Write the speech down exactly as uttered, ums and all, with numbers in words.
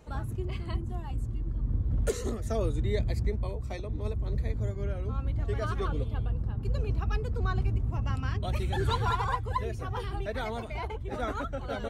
Baskin রবিন্সৰ ice cream খাব চাও যদি আইসক্রিম পাও খাই লম নহলে পান খাই খৰা কৰে আৰু ঠিক আছে দিও মিঠা পান খাম কিন্তু মিঠা পানটো তোমালকে দেখুৱাবা আমাক অ ঠিক আছে এটা আমাৰ এটা আমাৰ